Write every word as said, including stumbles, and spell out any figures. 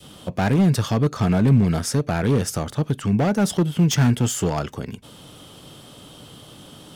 برای انتخاب کانال مناسب برای استارتاپتون باید از خودتون چند تا سوال کنید.